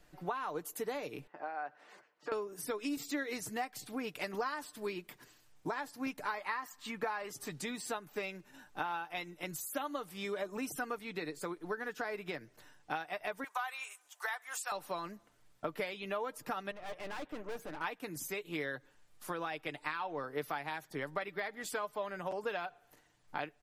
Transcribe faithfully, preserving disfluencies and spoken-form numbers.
Wow, it's today. Uh, so, so Easter is next week. And last week, last week I asked you guys to do something, uh, and, and some of you, at least some of you did it. So we're going to try it again. Uh, everybody grab your cell phone. Okay. You know what's coming. And I can, listen, I can sit here for like an hour if I have to. Everybody grab your cell phone and hold it up. I,